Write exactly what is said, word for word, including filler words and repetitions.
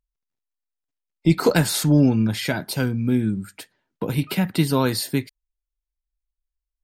He could have sworn the chateau moved, but he kept his eyes fixed.